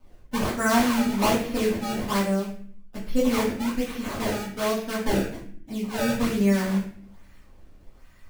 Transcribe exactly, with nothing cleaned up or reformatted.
Describing white face in the title, a kid with E fifty-six rolls her hope and zooms in the urine.